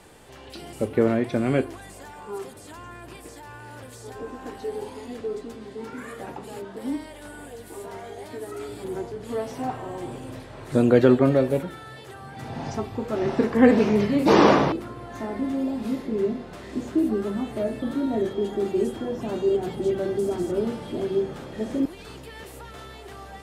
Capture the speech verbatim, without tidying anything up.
कब क्या बनाई? चना में थोड़ा सा गंगा जल कौन डालकर सबको पवित्र कर देंगे। साधु बोला है प्रिय, इसके विवाह पर सभी लड़के को देखकर साधु ने अपने बंधु बांधवों